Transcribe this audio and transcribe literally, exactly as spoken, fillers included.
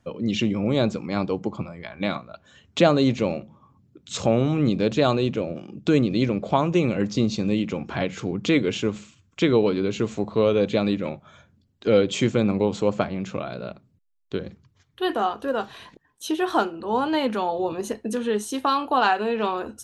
呃，你是永远怎么样都不可能原谅的，这样的一种从你的这样的一种对你的一种框定而进行的一种排除，这个是这个我觉得是福柯的这样的一种呃区分能够所反映出来的。对，对的，对的。其实很多那种我们现就是西方过来的那种